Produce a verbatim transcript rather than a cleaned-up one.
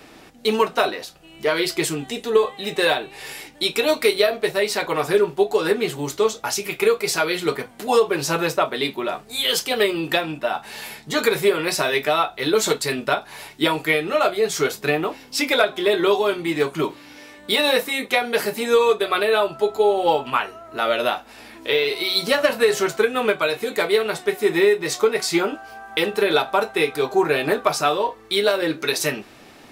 Inmortales. Ya veis que es un título literal. Y creo que ya empezáis a conocer un poco de mis gustos, así que creo que sabéis lo que puedo pensar de esta película. Y es que me encanta. Yo he crecido en esa década, en los ochenta, y aunque no la vi en su estreno, sí que la alquilé luego en videoclub. Y he de decir que ha envejecido de manera un poco mal, la verdad. Eh, y ya desde su estreno me pareció que había una especie de desconexión entre la parte que ocurre en el pasado y la del presente.